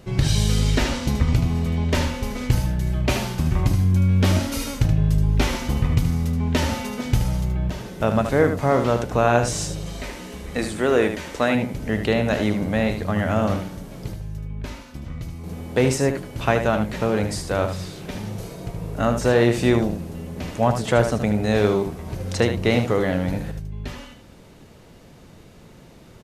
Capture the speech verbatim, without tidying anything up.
Uh, my favorite part about the class is really playing your game that you make on your own. Basic Python coding stuff. I would say if you want to try something new, take game programming.